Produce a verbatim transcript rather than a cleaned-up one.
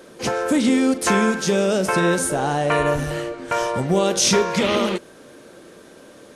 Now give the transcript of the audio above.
for you to just decide on what you're gonna